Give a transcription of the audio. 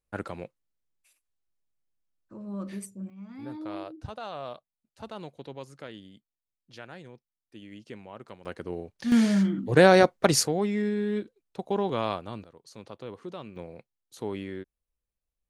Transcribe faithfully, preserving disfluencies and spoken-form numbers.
あるかも。そうですね。なんか、ただ、ただの言葉遣いじゃないのっていう意見もあるかもだけど、うん。俺はやっぱりそういうところが、なんだろう、その例えば普段のそういう